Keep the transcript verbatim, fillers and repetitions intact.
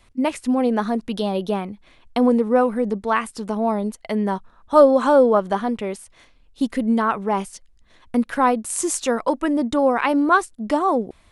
Next morning the hunt began again, and when the roe heard the blast of the horns and the ho-ho of the hunters, he could not rest, and cried, "Sister, open the door, I must go."